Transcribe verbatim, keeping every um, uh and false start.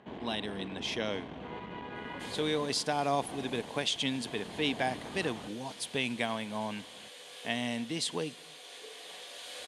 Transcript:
later in the show. So we always start off with a bit of questions, a bit of feedback, a bit of what's been going on. And this week,